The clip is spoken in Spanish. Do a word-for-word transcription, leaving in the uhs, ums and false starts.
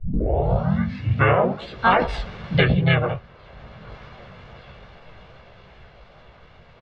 Aux Arts de Ginebra.